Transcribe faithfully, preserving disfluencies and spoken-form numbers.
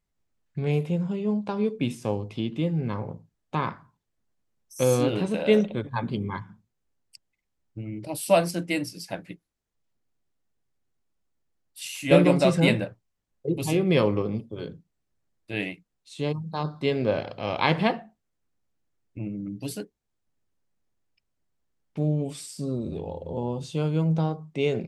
每天会用到，又比手提电脑大。呃，它是电是的，子产品吗？嗯，它算是电子产品，需要电用动汽车？到电的，诶，不是？它又没有轮子，对，需要用到电的。呃，iPad 嗯，不是，不是哦，哦，需要用到电。